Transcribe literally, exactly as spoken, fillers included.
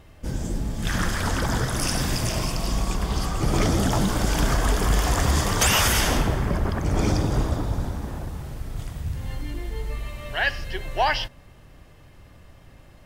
Press to wash.